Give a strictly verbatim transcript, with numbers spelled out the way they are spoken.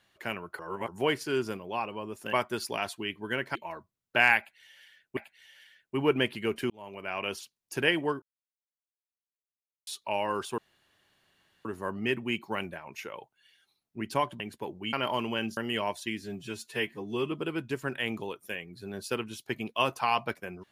kind of recover our voices and a lot of other things about this last week. We're going to kind of are back. We, we wouldn't make you go too long without us. Today, we're our sort of our midweek rundown show. We talked about things, but we kind of on Wednesday in the off season just take a little bit of a different angle at things. And instead of just picking a topic, then